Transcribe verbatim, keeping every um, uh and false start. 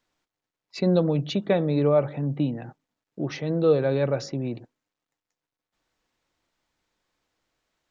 Siendo muy chica emigró a Argentina, huyendo de la guerra civil.